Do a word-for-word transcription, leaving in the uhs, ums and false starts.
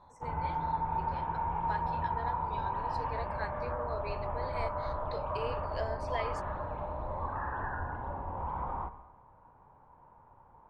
लेते हैं, ठीक है। बाकी अगर आप मेयोनीज वगैरह खाते हो, अवेलेबल है तो एक स्लाइस